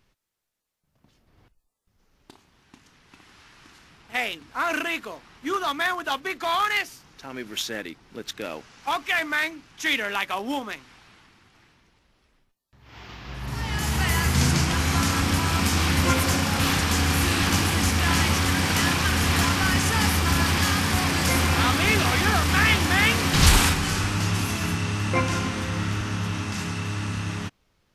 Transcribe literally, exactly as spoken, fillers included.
Hey, Enrico, you the man with the big cojones? Tommy Vercetti, let's go. Okay, man. Treat her like a woman. Amigo, you're a man, man.